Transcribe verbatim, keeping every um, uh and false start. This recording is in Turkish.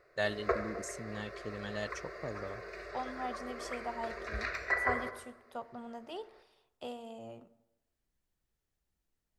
Türklerle ilgili isimler, kelimeler çok fazla var. Onun haricinde bir şey daha ekleyeyim. Sadece Türk toplumunda değil, ee,